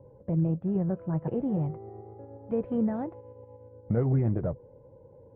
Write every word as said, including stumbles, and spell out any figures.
Then made you look like an idiot. Did he not? No, we ended up